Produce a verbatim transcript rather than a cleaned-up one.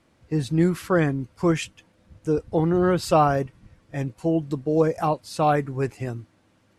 His new friend pushed the owner aside and pulled the boy outside with him.